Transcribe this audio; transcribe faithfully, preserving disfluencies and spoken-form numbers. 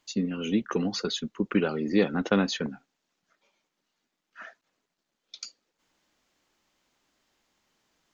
Synergy commence à se populariser à l'international.